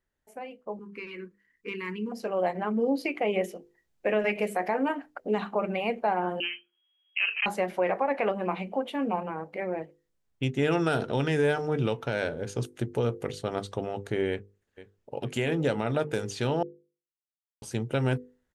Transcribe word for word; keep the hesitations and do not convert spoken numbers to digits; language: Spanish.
Y como que el, el ánimo se lo da en la música y eso. Pero de que sacan las, las cornetas hacia afuera para que los demás escuchen, no, nada que ver. Y tiene una, una idea muy loca esos tipos de personas, como que o quieren llamar la atención o simplemente